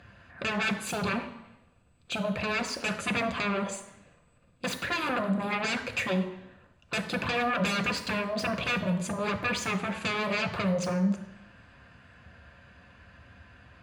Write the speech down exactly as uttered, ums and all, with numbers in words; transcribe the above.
or red cedar, Juniperus occidentalis, is preeminently a rock tree, occupying the wildest domes and pavements in the upper Silver Fir and Alpine zones.